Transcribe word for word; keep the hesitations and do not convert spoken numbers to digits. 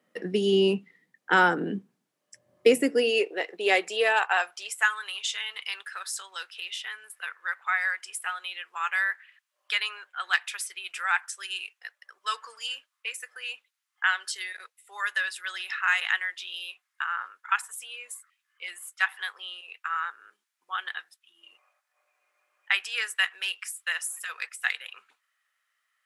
the um, basically the, the idea of desalination in coastal locations that require desalinated water, getting electricity directly, locally, basically, um, to for those really high energy um, processes is definitely um, one of the ideas that makes this so exciting.